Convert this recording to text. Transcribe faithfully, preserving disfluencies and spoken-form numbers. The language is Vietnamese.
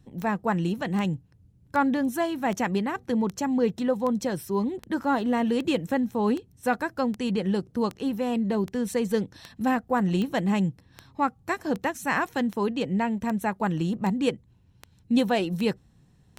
và quản lý vận hành. Còn đường dây và trạm biến áp từ một trăm mười ki lô vôn trở xuống được gọi là lưới điện phân phối do các công ty điện lực thuộc e vê en đầu tư xây dựng và quản lý vận hành, hoặc các hợp tác xã phân phối điện năng tham gia quản lý bán điện. Như vậy, việc